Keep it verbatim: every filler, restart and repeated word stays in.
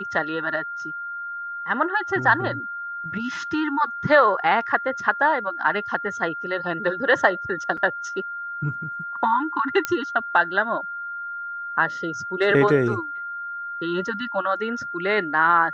চালিয়ে বেড়াচ্ছি। এমন হয়েছে হুম হুম। জানেন, বৃষ্টির মধ্যেও এক হাতে ছাতা এবং আরেক হাতে সাইকেলের হ্যান্ডেল ধরে সাইকেল চালাচ্ছি। কম করেছি এসব পাগলামো? আর সেই স্কুলের সেটাই। বন্ধু, সে যদি কোনোদিন স্কুলে না